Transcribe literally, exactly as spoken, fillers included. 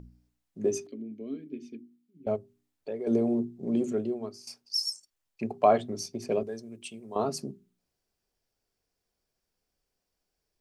Daí você toma um banho, daí você já pega, lê um, um livro ali, umas cinco páginas, assim, sei lá, dez minutinhos no máximo.